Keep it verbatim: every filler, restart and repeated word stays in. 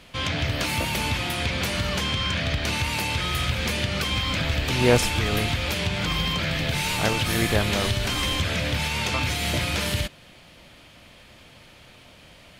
Yes, really. I was really damn low.